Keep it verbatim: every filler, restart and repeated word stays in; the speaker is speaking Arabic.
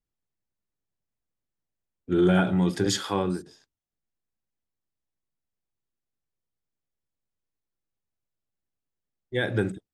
لا، ما قلتليش خالص. يا ده انت